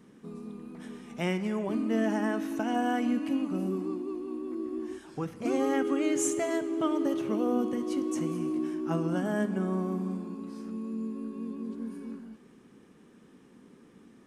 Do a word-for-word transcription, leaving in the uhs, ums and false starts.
And you wonder how far you can go. With every step on that road that you take, Allah knows.